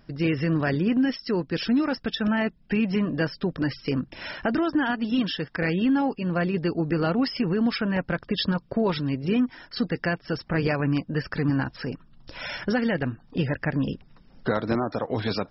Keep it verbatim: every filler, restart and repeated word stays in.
Людзей з інваліднасцю ўпершыню распачынае тыдзень даступнасці. Адрозна ад іншых краінаў, інваліды ў Беларусі вымушаныя практычна кожны дзень сутыкацца з праявамі дыскрымінацыі. З аглядам Ігор Карней. Координатор Офиса